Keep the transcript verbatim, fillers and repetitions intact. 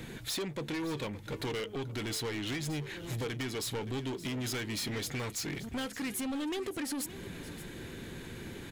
всем патриотам, которые отдали свои жизни в борьбе за свободу и независимость нации. На открытии монумента присутствует